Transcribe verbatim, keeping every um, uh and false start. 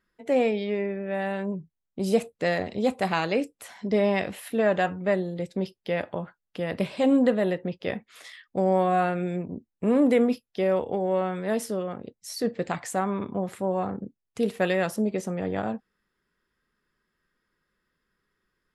Det är ju eh, jätte, jättehärligt. Det flödar väldigt mycket och eh, det händer väldigt mycket. Och mm, det är mycket och jag är så supertacksam att få tillfälle att göra så mycket som jag gör.